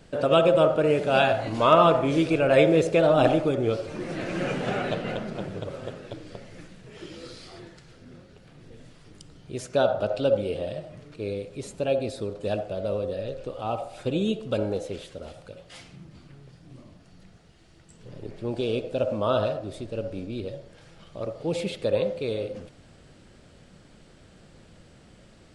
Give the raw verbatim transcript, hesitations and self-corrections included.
तबा के तौर पर यह कहा है माँ और बीवी की लड़ाई में इसके अलावा हल ही कोई नहीं होता। इसका मतलब ये है कि इस तरह की सूरत हाल पैदा हो जाए तो आप फरीक बनने से इश्तराक करें। क्योंकि एक तरफ माँ है, दूसरी तरफ बीवी है, और कोशिश करें कि